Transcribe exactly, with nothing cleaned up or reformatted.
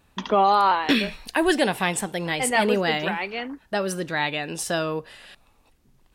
God. I was gonna find something nice and that anyway. Was the dragon? That was the dragon. So